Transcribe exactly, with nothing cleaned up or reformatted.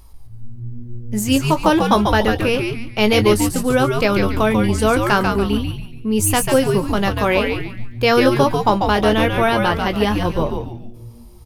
যিসকল সম্পাদকে এনে বস্তুবোৰক তেওঁলোকৰ নিজৰ কাম বুলি মিছাকৈ ঘোষণা কৰে তেওঁলোকক সম্পাদনাৰ পৰা বাধা দিয়া হ'ব।